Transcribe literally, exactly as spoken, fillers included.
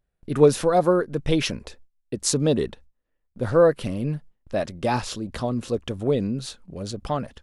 It was forever the patient. It submitted. The hurricane, that ghastly conflict of winds, was upon it.